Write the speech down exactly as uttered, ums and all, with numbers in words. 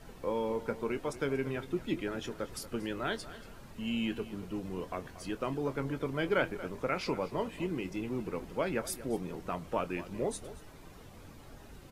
которые поставили меня в тупик. Я начал так вспоминать и такой думаю, а где там была компьютерная графика? Ну хорошо, в одном фильме «День выборов два» я вспомнил, там падает мост,